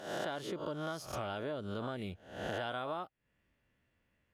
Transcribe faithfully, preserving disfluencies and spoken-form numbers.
चारशे पन्नास थळावे अंदमानी, जारावा